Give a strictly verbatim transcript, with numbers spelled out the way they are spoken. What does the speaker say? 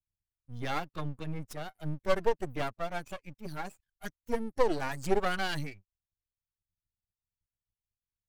या कंपनीच्या अंतर्गत व्यापाराचा इतिहास अत्यंत लाजिरवाणा आहे.